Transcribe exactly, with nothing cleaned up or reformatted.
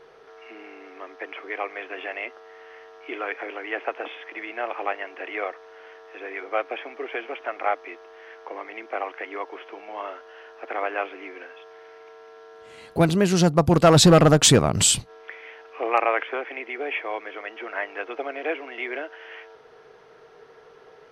em penso que era el mes de gener, i l'havia estat escrivint a l'any anterior. És a dir, va, va ser un procés bastant ràpid, com a mínim per al que jo acostumo a, a treballar els llibres. Quants mesos et va portar la seva redacció, doncs? La redacció definitiva, això, més o menys un any. De tota manera, és un llibre